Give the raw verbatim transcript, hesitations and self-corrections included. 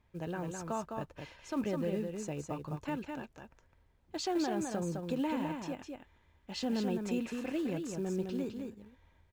landskapet som breder ut sig bakom tältet. Jag känner en sån glädje. Jag känner mig tillfreds med mitt liv.